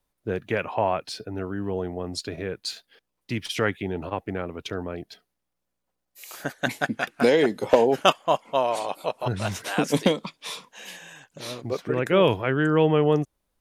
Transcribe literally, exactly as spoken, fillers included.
that get hot, and they're rerolling ones to hit deep striking and hopping out of a termite. There you go. Oh, that's nasty. Uh, but like, cool. Oh, I reroll my ones